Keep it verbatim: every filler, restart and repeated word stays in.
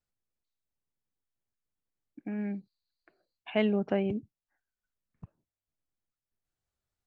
امم. حلو طيب.